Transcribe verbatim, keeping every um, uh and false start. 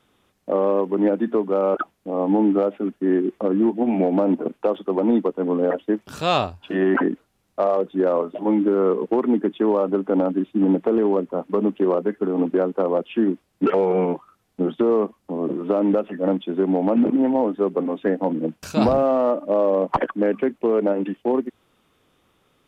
बुनियादी तौर मुंगा के यूहम मोमेंट तासु तो बनी पता बोले आसिफ हाँ कि आज या मुंग होरनी के चेवा दलता ना दिसी में तले हुआ था बनु के वादे करे उन्होंने बियालता वाची जो ज़ानदा से गरम चीज़ें मोमेंट नहीं है माँ उसे बनो से हम माँ मैट्रिक पर नाइन्टी फोर